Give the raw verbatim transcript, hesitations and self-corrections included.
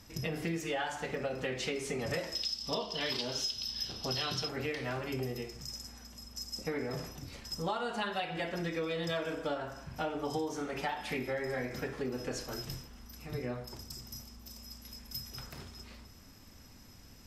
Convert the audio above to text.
enthusiastic about their chasing of it. Oh, there he goes. Well, now it's over here. Now what are you going to do? Here we go. A lot of the times I can get them to go in and out of the out of the holes in the cat tree very, very quickly with this one. Here we go.